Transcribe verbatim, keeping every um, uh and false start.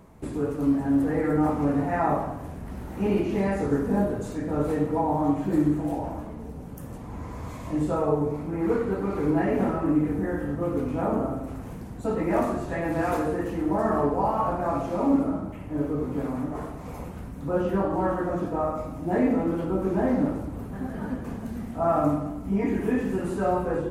with them, and they are not going to have any chance of repentance because they've gone too far. And so when you look at the book of Nahum and you compare it to the book of Jonah, something else that stands out is that you learn a lot about Jonah in the book of Jonah, but you don't learn very much about Nahum in the book of Nahum. Um, he introduces himself as